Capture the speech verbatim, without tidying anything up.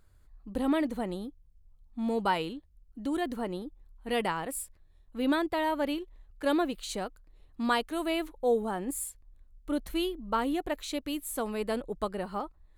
भ्रमणध्वनी, मोबाईल, दूरध्वनी, रडार्स, विमानतळावरील क्रमवीक्षक, मायक्रोवेव्ह ओव्हन्स, पृथ्वी बाह्य प्रक्षेपित संवेदन उपग्रह